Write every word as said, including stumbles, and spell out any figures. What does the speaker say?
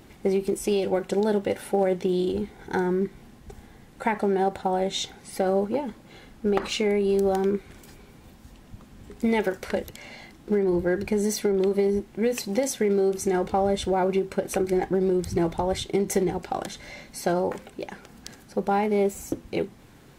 As you can see, it worked a little bit for the um, crackle nail polish. So yeah, make sure you um, never put remover, because this removes this, this removes nail polish. Why would you put something that removes nail polish into nail polish? So yeah, so buy this. It